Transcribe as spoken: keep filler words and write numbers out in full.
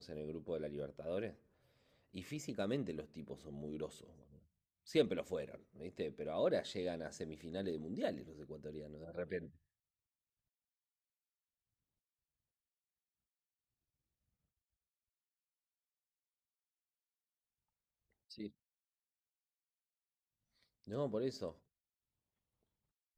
en el grupo de la Libertadores. Y físicamente los tipos son muy grosos. Siempre lo fueron, ¿viste? Pero ahora llegan a semifinales de mundiales los ecuatorianos, de repente. Sí. No, por eso.